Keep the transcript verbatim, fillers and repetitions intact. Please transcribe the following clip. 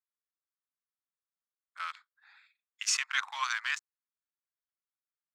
Claro. ¿Y siempre juegos de mesa?